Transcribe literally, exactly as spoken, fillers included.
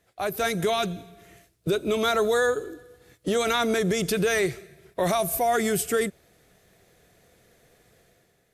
I thank God that no matter where you and I may be today or how far you strayed,